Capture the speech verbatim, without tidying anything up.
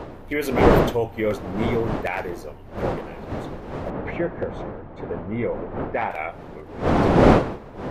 Here is a mirror of Tokyo's neo-Dadaism organizers, a precursor to the neo-Dada movement.